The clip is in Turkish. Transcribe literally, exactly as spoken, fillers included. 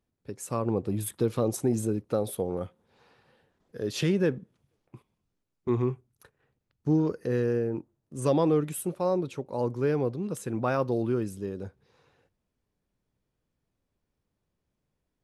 Pek sarmadı. Yüzükler Efendisi'ni izledikten sonra. E, şeyi de hı hı. Bu e, zaman örgüsünü falan da çok algılayamadım da senin bayağı da oluyor izleyeli.